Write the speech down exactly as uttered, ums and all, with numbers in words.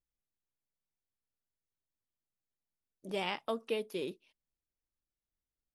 Dạ ok chị.